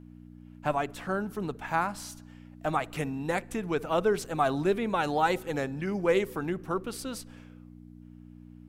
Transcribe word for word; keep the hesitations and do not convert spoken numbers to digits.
Have I turned from the past? Am I connected with others? Am I living my life in a new way for new purposes?